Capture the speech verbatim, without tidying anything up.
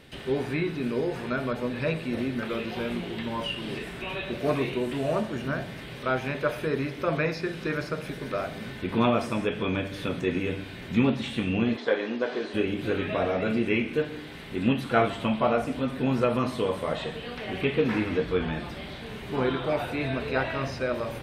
ouvir de novo, né? Nós vamos requerir, melhor dizendo, o nosso o condutor do ônibus, né? Para a gente aferir também se ele teve essa dificuldade. Né? E com relação ao depoimento que o senhor teria de uma testemunha que estaria num daqueles veículos ali parado à direita e muitos carros estão parados enquanto que uns avançou a faixa. O que, que ele diz no depoimento? Bom, ele confirma que a cancela